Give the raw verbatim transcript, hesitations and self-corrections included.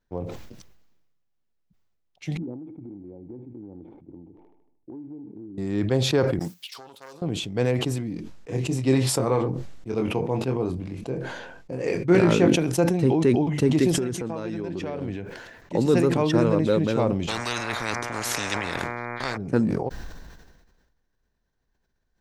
Var. Çünkü yanlış bir durumdu yani. Gerçekten yanlış bir durumdu. O yüzden e, ben şey yapayım. Çoğunu tanıdığım için ben herkesi bir herkesi gerekirse ararım ya da bir toplantı yaparız birlikte. Yani e, böyle bir Ya şey abi yapacak. Zaten tek o, tek o tek tek geçen seneki söylesen kavga daha iyi edenleri olur ya. çağırmayacağım. Geçen Onları seneki zaten kavga çağır edenlerin abi. Ben hiçbirini ben anladım. çağırmayacağım. Onları direkt hayatımdan sildim ya. Aynen. Sen E,